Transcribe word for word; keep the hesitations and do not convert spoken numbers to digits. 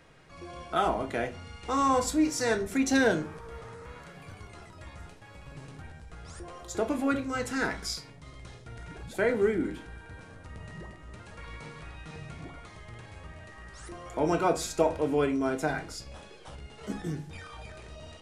Oh, okay. Oh, sweet Sen, free turn. Stop avoiding my attacks. It's very rude. Oh my god, stop avoiding my attacks.